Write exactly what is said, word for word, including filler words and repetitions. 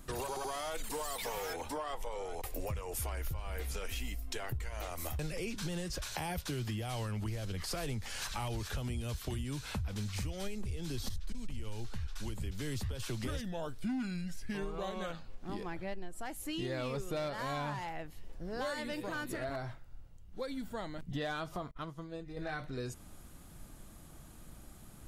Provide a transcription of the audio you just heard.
Rod Bravo. Bravo. ten fifty-five the heat dot com. And eight minutes after the hour, and we have an exciting hour coming up for you. I've been joined in the studio with a very special guest. Hey, Marquise here uh, right now. Oh, yeah. My goodness. I see yeah, you what's up, live. Uh, live in from? concert. Yeah. Where you from, man? Yeah, I'm from I'm from Indianapolis.